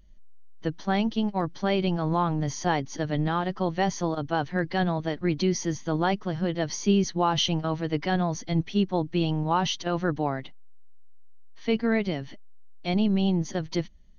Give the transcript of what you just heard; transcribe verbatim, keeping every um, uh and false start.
The planking or plating along the sides of a nautical vessel above her gunwale that reduces the likelihood of seas washing over the gunwales and people being washed overboard. Figurative, any means of defense